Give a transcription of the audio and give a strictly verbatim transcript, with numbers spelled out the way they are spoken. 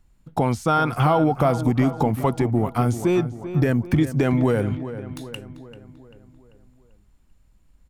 concern how workers go dey comfortable and say dem treat dem well.